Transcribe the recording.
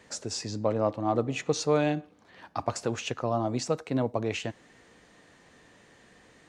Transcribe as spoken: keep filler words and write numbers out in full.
Jste si zbalila to nádobičko svoje a pak jste už čekala na výsledky, nebo pak ještě?